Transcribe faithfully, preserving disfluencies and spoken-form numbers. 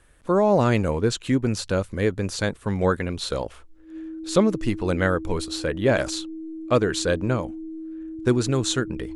For all I know, this Cuban stuff may have been sent from Morgan himself. Some of the people in Mariposa said yes, others said no. There was no certainty.